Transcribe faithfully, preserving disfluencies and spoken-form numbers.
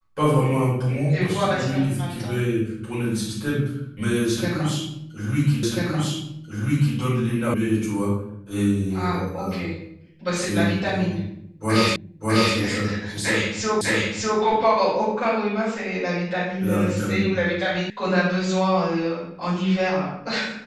Pas vraiment un bon, Et parce que quoi, c'est lui, il combien de temps? écrivait pour le système, mais c'est D'accord, plus lui qui, c'est d'accord. plus lui qui donne l'énergie, tu vois. Et Ah, ok. euh, Bah, c'est de la c'est, vitamine. voilà, voilà, c'est ça, c'est ça, Si on, c'est ça, si on compare au, au corps humain, c'est la vitamine la euh, C ou vitamine. la vitamine qu'on a besoin euh, en hiver, là.